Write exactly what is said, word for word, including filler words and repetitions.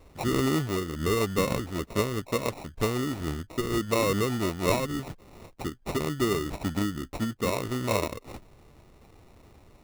Curious when the mailbox was thrown across the country and carried by a number of riders took ten days to do the two thousand miles.